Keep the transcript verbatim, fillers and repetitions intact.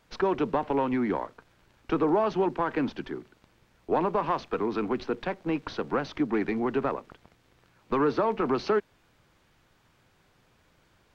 Let's go to Buffalo, New York, to the Roswell Park Institute, one of the hospitals in which the techniques of rescue breathing were developed. The result of research